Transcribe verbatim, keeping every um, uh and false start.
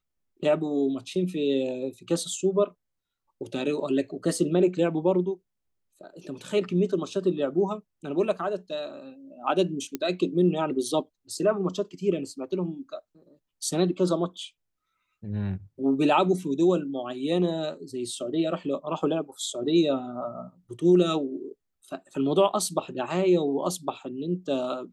لعبوا ماتشين في في كاس السوبر وتقريبا قال لك وكاس الملك لعبوا برضه. فانت متخيل كميه الماتشات اللي لعبوها؟ انا بقول لك عدد عدد مش متاكد منه يعني بالظبط، بس لعبوا ماتشات كتير. انا سمعت لهم السنه دي كذا ماتش. امم وبيلعبوا في دول معينه زي السعوديه، راحوا راحوا لعبوا في السعوديه بطوله و... فالموضوع اصبح دعايه، واصبح ان انت